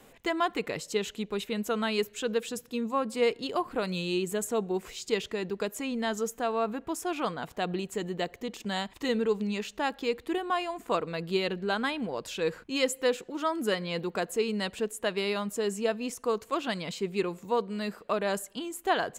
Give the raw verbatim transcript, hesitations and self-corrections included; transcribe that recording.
Tematyka ścieżki poświęcona jest przede wszystkim wodzie i ochronie jej zasobów. Ścieżka edukacyjna została wyposażona w tablice dydaktyczne, w tym również takie, które mają formę gier dla najmłodszych. Jest też urządzenie edukacyjne przedstawiające zjawisko tworzenia się wirów wodnych oraz instalacje